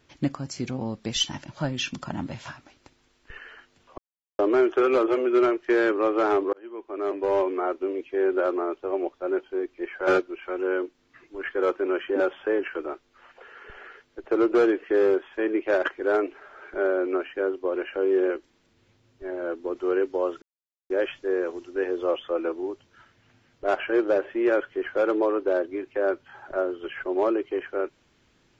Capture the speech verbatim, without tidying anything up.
نکاتی رو بشنویم. خواهش میکنم بفرمایید. من اینطور لازم میدونم که ابراز همراهی بکنم با مردمی که در مناطق مختلف کشور دچار مشکلات ناشی از سیل شدن. اطلاع دارید که سیلی که اخیراً ناشی از بارش‌های با دوره بازگشت حدود هزار ساله بود، بخش‌های وسیعی از کشور ما رو درگیر کرد، از شمال کشور